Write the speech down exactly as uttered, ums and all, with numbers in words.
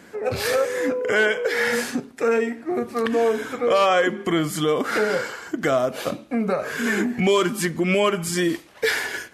Тъй като ностро. Ай, пръсло. Гата. Да. Морци, морци.